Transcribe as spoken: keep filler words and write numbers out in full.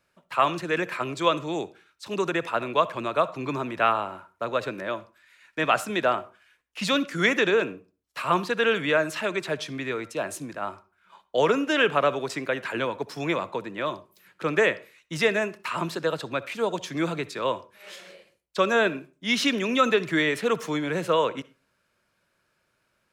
다음 세대를 강조한 후 성도들의 반응과 변화가 궁금합니다 라고 하셨네요. 네, 맞습니다. 기존 교회들은 다음 세대를 위한 사역이 잘 준비되어 있지 않습니다. 어른들을 바라보고 지금까지 달려왔고 부흥해 왔거든요. 그런데 이제는 다음 세대가 정말 필요하고 중요하겠죠. 저는 이십육 년 된 교회에 새로 부임을 해서